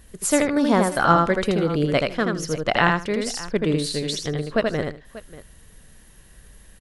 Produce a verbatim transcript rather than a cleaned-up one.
It certainly has the opportunity that comes with the actors, producers, and equipment.